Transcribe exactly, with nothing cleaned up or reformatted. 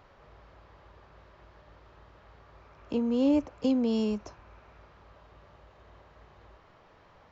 имеет имеет